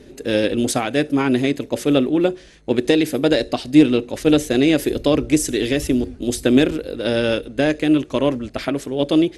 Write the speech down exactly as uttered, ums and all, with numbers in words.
المساعدات مع نهاية القافلة الأولى، وبالتالي فبدأ التحضير للقافلة الثانية في إطار جسر إغاثي مستمر. ده كان القرار بالتحالف الوطني.